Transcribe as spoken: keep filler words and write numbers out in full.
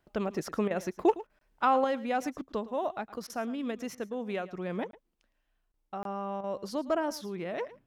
tematickom jazyku, ale v jazyku toho, ako sa my medzi sebou vyjadrujeme, uh, zobrazuje